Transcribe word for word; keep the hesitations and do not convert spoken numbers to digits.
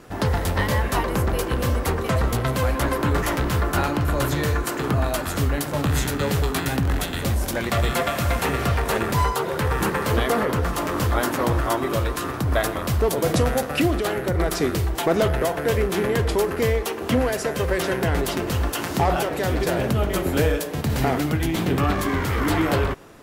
And I'm participating in the competition. My name is Piyush. I'm first year stu uh, student from Institute of Food Management. Lalit Teke. I'm from Army College, Bangalore. तो बच्चों को क्यों join करना चाहिए? मतलब doctor engineer छोड़ के क्यों ऐसे प्रोफेशन में आने चाहिए? आपका क्या विचार है?